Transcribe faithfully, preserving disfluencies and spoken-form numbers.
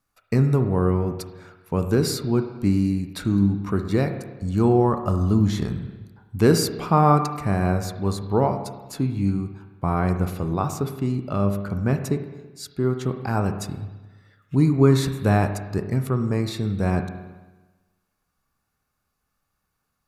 in the world, for this would be to project your illusion. This podcast was brought to you by the philosophy of Kemetic spirituality. We wish that the information that